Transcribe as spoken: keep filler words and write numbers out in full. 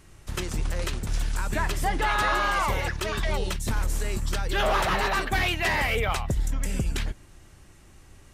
Jackson, go! Crazy!